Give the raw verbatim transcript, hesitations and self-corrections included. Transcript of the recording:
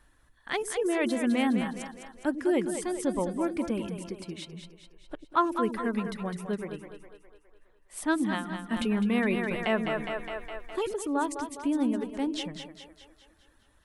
I see marriage as a man-nest, a good, sensible, workaday institution, but awfully curving to one's liberty. Somehow, after you're married forever, life has lost its feeling of adventure.